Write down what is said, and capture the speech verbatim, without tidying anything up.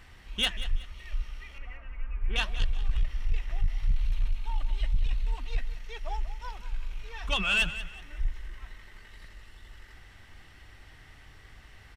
Iya. Iya. Kom, Ellen.